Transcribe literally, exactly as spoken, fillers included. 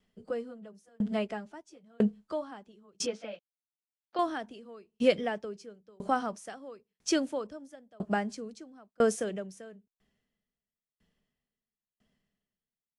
quê hương Đồng Sơn ngày càng phát triển hơn, cô Hà Thị Hội chia sẻ. Cô Hà Thị Hội hiện là tổ trưởng tổ khoa học xã hội, trường phổ thông dân tộc bán trú trung học cơ sở Đồng Sơn.